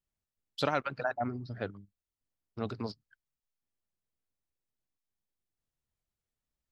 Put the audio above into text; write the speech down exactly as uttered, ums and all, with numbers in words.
بصراحه البنك الاهلي عامل موسم حلو من وجهه نظري.